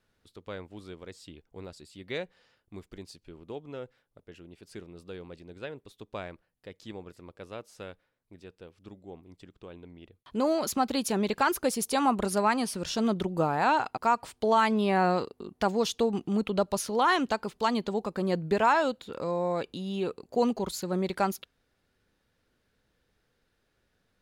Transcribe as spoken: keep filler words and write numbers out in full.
поступаем в вузы в России. У нас есть ЕГЭ, мы, в принципе, удобно, опять же, унифицированно сдаем один экзамен, поступаем. Каким образом оказаться где-то в другом интеллектуальном мире? Ну, смотрите, американская система образования совершенно другая, как в плане того, что мы туда посылаем, так и в плане того, как они отбирают, и конкурсы в американских